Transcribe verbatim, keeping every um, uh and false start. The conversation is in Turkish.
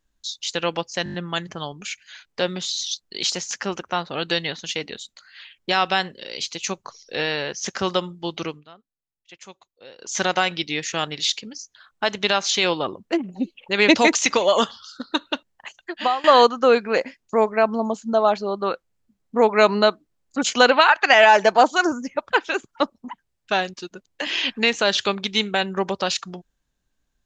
İşte robot senin manitan olmuş. Dönmüş işte sıkıldıktan sonra dönüyorsun şey diyorsun. Ya ben e, işte çok e, sıkıldım bu durumdan. İşte çok e, sıradan gidiyor şu an ilişkimiz. Hadi biraz şey olalım. Ne bileyim toksik olalım. Vallahi onu da uygula programlamasında varsa o da programına tuşları vardır herhalde. Basarız yaparız. Bence de. Neyse aşkım gideyim ben robot aşkı